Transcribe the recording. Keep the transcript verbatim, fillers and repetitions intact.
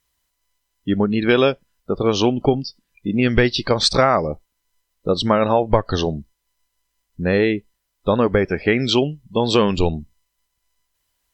Je moet niet willen dat er een zon komt die niet een beetje kan stralen. Dat is maar een halfbakken zon. Nee, dan ook beter geen zon dan zo'n zon.